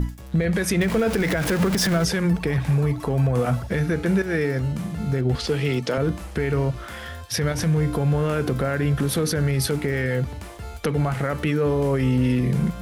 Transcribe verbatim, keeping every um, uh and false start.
Me empeciné con la Telecaster porque se me hace que es muy cómoda. Es, depende de, de gustos y tal, pero se me hace muy cómoda de tocar. Incluso se me hizo que toco más rápido y